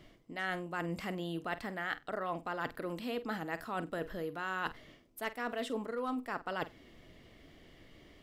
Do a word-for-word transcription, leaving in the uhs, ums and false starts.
นางบรรทนีวัฒนะรองปลัดกรุงเทพมหานครเปิดเผยว่าจากการประชุมร่วมกับปลัด